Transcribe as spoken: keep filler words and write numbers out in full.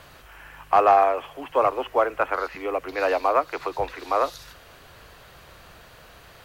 A las, justo a las dos cuarenta se recibió la primera llamada, que fue confirmada.